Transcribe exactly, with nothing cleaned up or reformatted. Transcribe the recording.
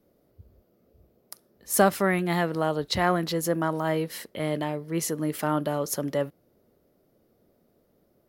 suffering. I have a lot of challenges in my life, and I recently found out some dev